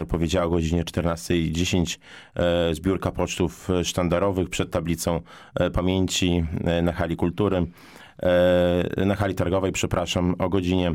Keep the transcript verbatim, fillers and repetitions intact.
powiedziała o godzinie czternasta dziesięć zbiórka pocztów sztandarowych przed tablicą pamięci na hali kultury, na hali targowej, przepraszam, o godzinie